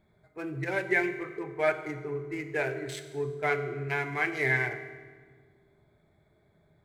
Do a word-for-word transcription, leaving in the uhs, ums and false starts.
Penjahat yang bertobat itu tidak disebutkan namanya.